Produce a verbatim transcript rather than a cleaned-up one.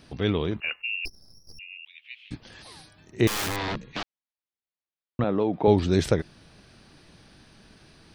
pelo, ¿eh? Eh, una low cost de esta